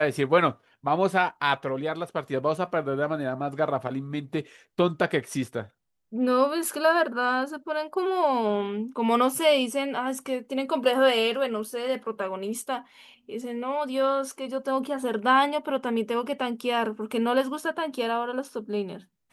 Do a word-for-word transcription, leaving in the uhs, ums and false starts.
a decir, bueno, vamos a, a trolear las partidas, vamos a perder de la manera más garrafalmente tonta que exista. No, es que la verdad se ponen como, como no sé, dicen, ah, es que tienen complejo de héroe, no sé, de protagonista. Y dicen, no, Dios, que yo tengo que hacer daño, pero también tengo que tanquear, porque no les gusta tanquear ahora a los top laners.